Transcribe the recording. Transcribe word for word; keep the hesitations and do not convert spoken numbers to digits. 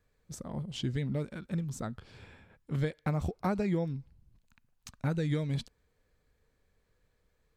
או שבעים, לא, אין לי מושג. ואנחנו עד היום, עד היום יש